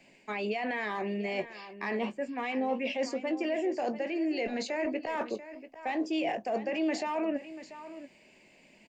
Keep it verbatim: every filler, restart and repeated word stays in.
معينة، عن عن احساس معين هو بيحسه، فانت لازم تقدري المشاعر بتاعته. فانت تقدري مشاعره